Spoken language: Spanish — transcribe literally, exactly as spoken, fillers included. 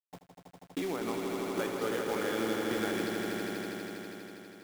Y bueno, la historia con él finaliza.